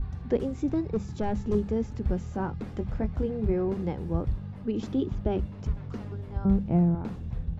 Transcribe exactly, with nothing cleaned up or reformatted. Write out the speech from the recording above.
The incident is just latest to Basaq, the crackling rail network, which dates back to colonial era.